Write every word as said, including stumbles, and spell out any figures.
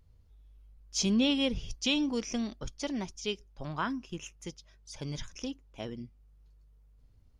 Чинээгээр хичээнгүйлэн учир начрыг тунгаан хэлэлцэж сонирхлыг тавина.